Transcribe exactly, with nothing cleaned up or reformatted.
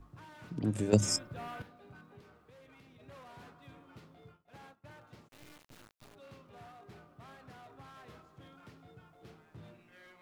Wie was?